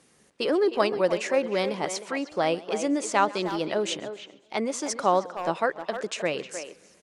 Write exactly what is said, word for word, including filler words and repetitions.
The only point where the trade wind has free play is in the South Indian Ocean, and this is called the heart of the trades.